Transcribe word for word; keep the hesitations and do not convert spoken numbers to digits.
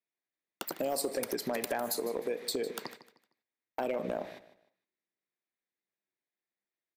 I also think this might bounce a little bit too. I don't know.